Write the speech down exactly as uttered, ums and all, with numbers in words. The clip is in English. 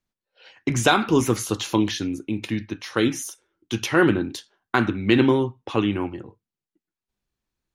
Examples of such functions include the trace, determinant, and the minimal polynomial.